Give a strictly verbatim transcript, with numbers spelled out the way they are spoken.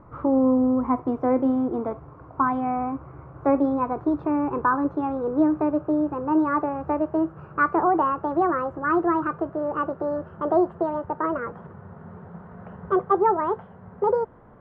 who has been serving in the choir, serving as a teacher, and volunteering in meal services and many other services. After all that, they realize, why do I have to do everything? And they experience the burnout. And at your work, maybe